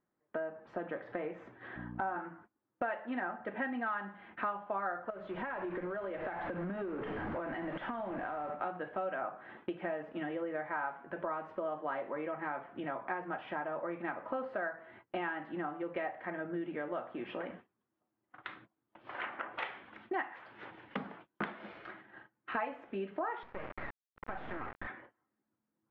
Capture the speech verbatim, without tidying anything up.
the subject's face. Um, but, you know, depending on how far or close you have, you can really affect the mood and the tone of, of the photo, because, you know, you'll either have the broad spill of light where you don't have, you know, as much shadow, or you can have it closer and, you know, you'll get kind of a moodier look usually. Next, high-speed flash stick, question mark.